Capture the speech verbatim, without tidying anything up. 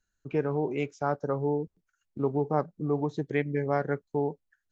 के रहो, एक साथ रहो, लोगों का लोगों से प्रेम व्यवहार रखो।